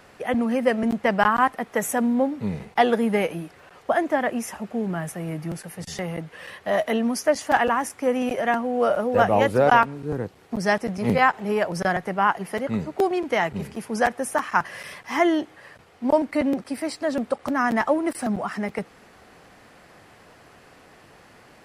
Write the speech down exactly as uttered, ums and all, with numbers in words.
لأنه هذا من تبعات التسمم م. الغذائي. وأنت رئيس حكومة سيد يوسف الشاهد، المستشفى العسكري راهو هو يتبع وزارة الدفاع اللي هي وزارة تبع الفريق الحكومي متاعها كيف كيف وزارة الصحة. هل ممكن كيفاش نجم تقنعنا أو نفهموا احنا